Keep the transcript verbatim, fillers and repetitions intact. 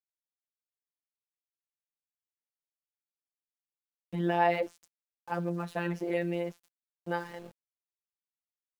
Vielleicht, aber wahrscheinlich eher nicht. Nein.